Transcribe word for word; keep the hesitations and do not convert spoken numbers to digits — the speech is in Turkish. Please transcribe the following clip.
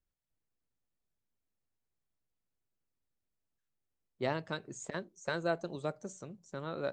Yani kanka sen sen zaten uzaktasın. Sana